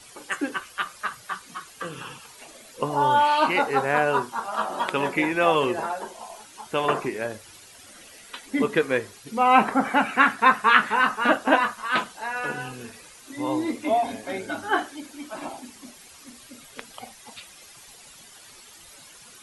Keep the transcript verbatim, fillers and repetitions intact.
Oh, shit in hell. Someone look at your nose. Someone look at you. Look at me. Oh,